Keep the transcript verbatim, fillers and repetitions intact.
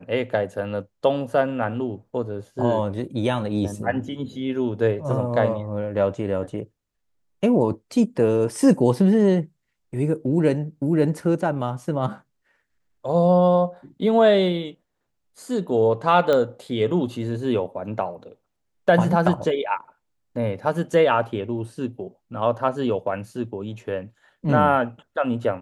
哎，改成了东山南路或者是哦，就一样的意思。呃南京西路，对，这种概念。呃，了解了解。哎，我记得四国是不是有一个无人无人车站吗？是吗？哦，因为四国它的铁路其实是有环岛的，但是它是 环岛。J R，哎，它是 J R 铁路四国，然后它是有环四国一圈。嗯那像你讲